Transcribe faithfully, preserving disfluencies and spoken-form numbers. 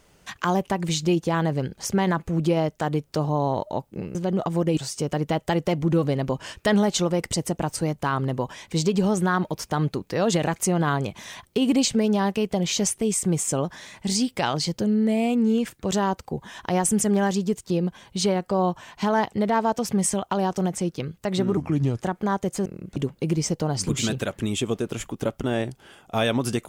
Ale tak vždyť, já nevím, jsme na půdě tady toho zvednu a odej, prostě tady té, tady té budovy, nebo tenhle člověk přece pracuje tam, nebo vždyť ho znám od tamtud, jo, že racionálně. I když mi nějaký ten šestý smysl říkal, že to není v pořádku. A já jsem se měla řídit tím, že jako, hele, nedává to smysl, ale já to necítím. Takže budu klidně trapná, teď se jdu, i když se to nesluší. Buďme trapný, život je trošku trapný. A já moc děkuji